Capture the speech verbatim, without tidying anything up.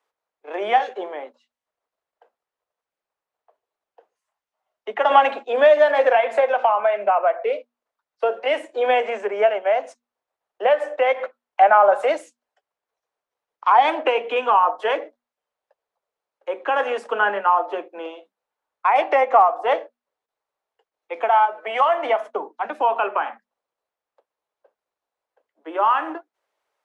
Real image. ఇక్కడ మనకి image అనేది రైట్ సైడ్ లో ఫామ్ అయింది కాబట్టి so this image is real image. Let's take analysis. I am taking object. ఎక్కడ తీసుకున్నాను నేను ఆబ్జెక్ట్ ని? ఐ టేక్ ఆబ్జెక్ట్ ఇక్కడ బియాండ్ ఎఫ్ టూ అంటే ఫోకల్ పాయింట్, బియాండ్